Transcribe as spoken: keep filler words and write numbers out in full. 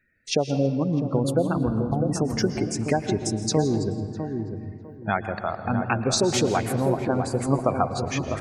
Shoving in money and go and spend that money on yourself trinkets and gadgets and toys and... Yeah, I get that. And, and the social life and all that kind of stuff. Not that I have a social life.